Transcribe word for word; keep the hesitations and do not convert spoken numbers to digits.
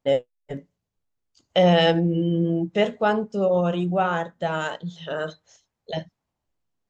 Ehm, per quanto riguarda la,